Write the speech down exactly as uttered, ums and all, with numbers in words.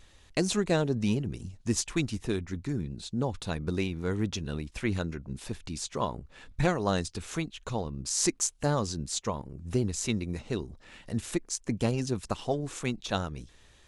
As regarded the enemy, this twenty-third Dragoons, not, I believe, originally three hundred fifty strong, paralysed a French column six thousand strong, then ascending the hill, and fixed the gaze of the whole French army.